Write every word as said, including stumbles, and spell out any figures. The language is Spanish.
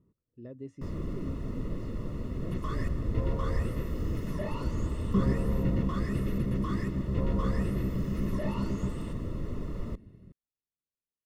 La decisión de la